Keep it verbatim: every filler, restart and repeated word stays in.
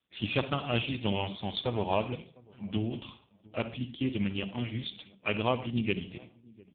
Si certains agissent dans un sens favorable, d'autres, appliqués de manière injuste, aggravent l'inégalité.